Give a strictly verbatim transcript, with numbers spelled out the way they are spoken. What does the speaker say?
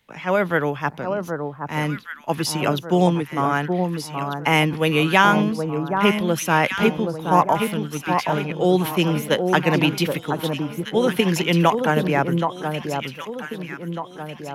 however it all happens. However it all happens. And obviously, I was born with mine. And when you're young, people are saying, people quite often would be telling you all the things that are going to be difficult, all the things that you're not going to be able to do.